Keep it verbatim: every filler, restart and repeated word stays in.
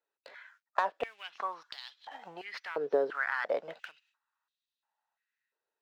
After Wessel's death, new stanzas were added.